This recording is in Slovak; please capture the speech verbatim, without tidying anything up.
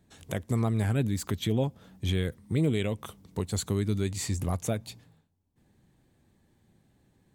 tak to na mňa hneď vyskočilo, že minulý rok počas covidu dvetisícdvadsať